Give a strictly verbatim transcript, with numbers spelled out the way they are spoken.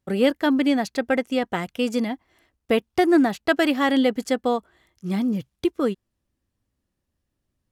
Courier company നഷ്ടപ്പെടുത്തിയ പാക്കേജിന് പെട്ടെന്ന് നഷ്ടപരിഹാരം ലഭിച്ചപ്പോ ഞാൻ ഞെട്ടിപ്പോയി.